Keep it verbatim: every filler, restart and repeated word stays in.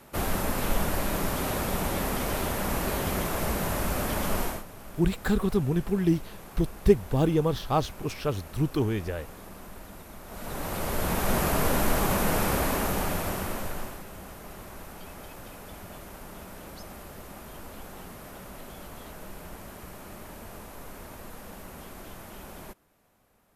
পরীক্ষার কথা মনে পড়লেই প্রত্যেকবারই আমার শ্বাস প্রশ্বাস দ্রুত হয়ে যায়।